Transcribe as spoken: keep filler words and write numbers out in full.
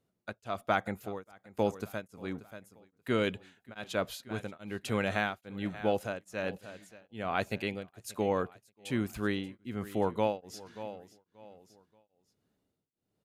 a tough back and forth, back and both defensively, defensively good matchups with an under two and a half. And you both had said, you know, I think England could score two, three, even four goals.